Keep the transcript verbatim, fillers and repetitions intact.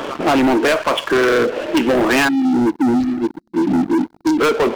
alimentaire parce qu'ils ne vont rien, ils veulent